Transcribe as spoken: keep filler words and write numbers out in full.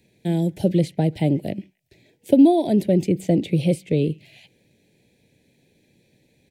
now published by Penguin. For more on twentieth century history,